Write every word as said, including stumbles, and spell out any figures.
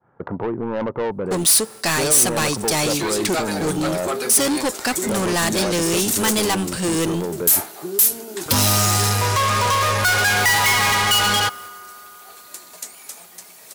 ความสุขกายสบายใจทุกคนเชิญพบกับโนลาได้เลยมาในลำเพลิน